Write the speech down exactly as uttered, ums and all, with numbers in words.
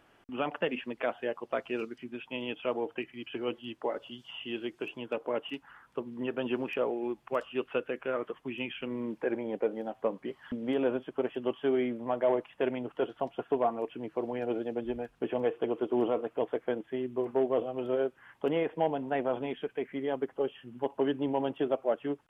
zamknęliśmy kasy jako takie, żeby fizycznie nie trzeba było w tej chwili przychodzić i płacić. Jeżeli ktoś nie zapłaci, to nie będzie musiał płacić odsetek, ale to w późniejszym terminie pewnie nastąpi. Wiele rzeczy, które się doczyły i wymagały jakichś terminów, też są przesuwane, o czym informujemy, że nie będziemy wyciągać z tego tytułu żadnych konsekwencji, bo, bo uważamy, że to nie jest moment najważniejszy w tej chwili, aby ktoś w odpowiednim momencie zapłacił.